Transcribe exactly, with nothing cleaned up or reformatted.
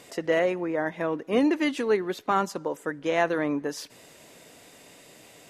Today we are held individually responsible for gathering this